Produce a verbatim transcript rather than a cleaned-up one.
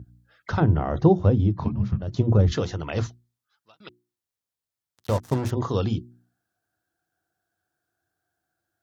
看哪儿都怀疑可能是那精怪设下的埋伏，完美要风声鹤唳。